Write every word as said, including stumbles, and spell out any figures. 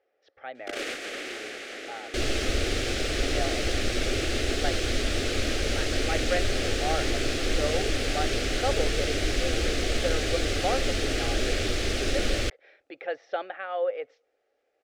primarily to, um, you know, like, my, my friends who are having so much trouble getting into their remarkably non-specific, because somehow it's